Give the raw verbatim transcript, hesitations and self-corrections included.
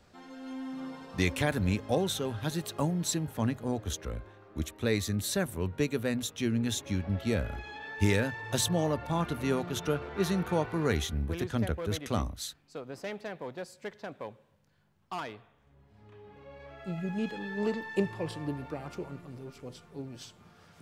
The Academy also has its own symphonic orchestra, which plays in several big events during a student year. Here, a smaller part of the orchestra is in cooperation with the conductor's class. So the same tempo, just strict tempo. I. You need a little impulse in the vibrato on, on those words always.